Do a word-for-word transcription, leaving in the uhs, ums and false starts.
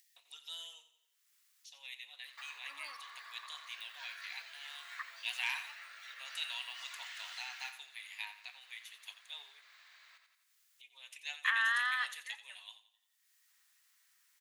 burger. Sau rồi nếu mà đấy thì anh em tụ tập cuối tuần thì nó đòi phải ăn uh, gà giá. Nó từ nó nó muốn thỏng tỏ ta ta không hề hàm, ta không hề truyền thống đâu ấy. Nhưng mà thực ra mình à... rất thích cái truyền thống của nó.